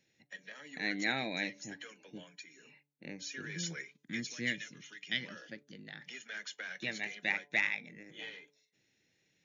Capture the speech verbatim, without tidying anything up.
And now you are doing things that don't belong to you. Seriously, it's like you never freaking learned. Give Max back Give Max back bag. Yay.